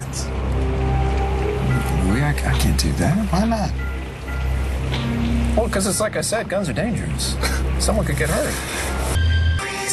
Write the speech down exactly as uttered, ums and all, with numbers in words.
We, I, I can't do that. Why not? Well, because it's like I said, guns are dangerous. Someone could get hurt.